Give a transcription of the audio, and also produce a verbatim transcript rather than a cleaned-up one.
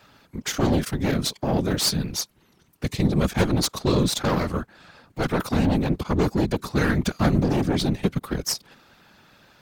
and truly forgives all their sins. The kingdom of heaven is closed, however, by proclaiming and publicly declaring to unbelievers and hypocrites